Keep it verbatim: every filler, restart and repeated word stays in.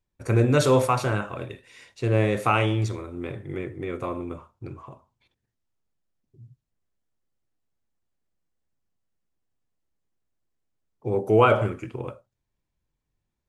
可能那时候发声还好一点，现在发音什么的没没没有到那么那么好。我国外朋友居多。